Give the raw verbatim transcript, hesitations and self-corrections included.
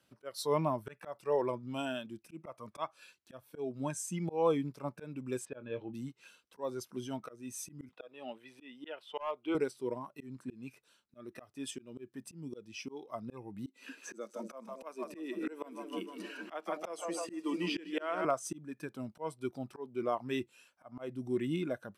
personnes en vingt-quatre heures au lendemain du triple attentat qui a fait au moins six morts et une trentaine de blessés à Nairobi. Trois explosions quasi simultanées ont visé hier soir deux restaurants et une clinique dans le quartier surnommé Petit Mogadiscio à Nairobi. Ces attentats n'ont pas été revendiqués. Attentat suicide au Nigeria. La cible était un poste de contrôle de l'armée à Maiduguri, la capitale.